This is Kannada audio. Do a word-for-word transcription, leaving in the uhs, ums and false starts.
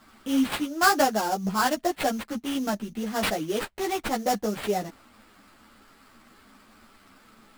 ಈ ಸಿನಿಮಾದಾಗ ಭಾರತದ ಸಂಸ್ಕೃತಿ ಮತ್ತು ಇತಿಹಾಸ ಎಷ್ಟನೇ ಚಂದ ತೋರ್ಸ್ಯಾರ.